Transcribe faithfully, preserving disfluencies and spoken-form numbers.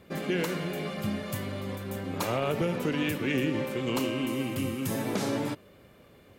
Надо привыкнуть.